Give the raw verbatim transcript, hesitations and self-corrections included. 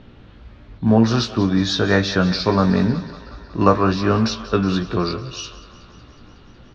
Molts estudis segueixen solament les regions exitoses.